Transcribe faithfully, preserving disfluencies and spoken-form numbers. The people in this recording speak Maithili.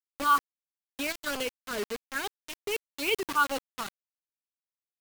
जाने छल जे तेज धावक छल।